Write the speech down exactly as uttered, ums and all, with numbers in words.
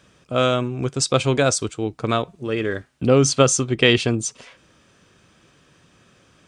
um, with a special guest, which will come out later. No specifications.